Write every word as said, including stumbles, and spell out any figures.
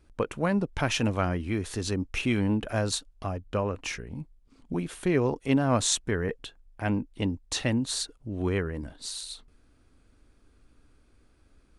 But when the passion of our youth is impugned as idolatry, we feel in our spirit an intense weariness.